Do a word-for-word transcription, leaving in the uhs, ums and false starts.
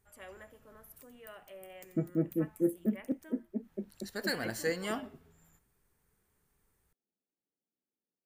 Cioè, una che conosco io è um, Fat Secret. Aspetta che me la segno.